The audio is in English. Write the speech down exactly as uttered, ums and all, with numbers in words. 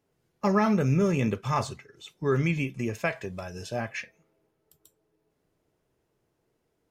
Around a million depositors were immediately affected by this action.